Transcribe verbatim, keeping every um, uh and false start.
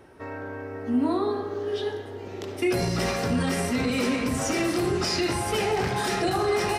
Может, ты на свете лучше всех, только